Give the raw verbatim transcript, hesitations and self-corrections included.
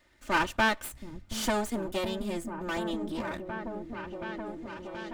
flashbacks shows him getting his mining gear.